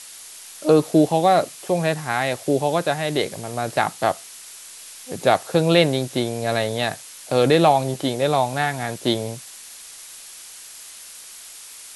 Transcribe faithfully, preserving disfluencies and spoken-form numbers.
เออ ครูเขาก็ ช่วงท้าย ๆ อะ ครูเขาก็จะให้เด็กอะมันมาจับแบบ จับเครื่องเล่นจริง ๆ อะไรเงี้ย เออ ได้ลองจริง ๆ ได้ลองหน้างานจริง